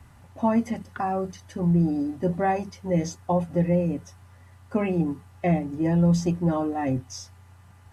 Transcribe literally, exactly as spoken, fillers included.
pointed out to me the brightness of the red, green, and yellow signal lights.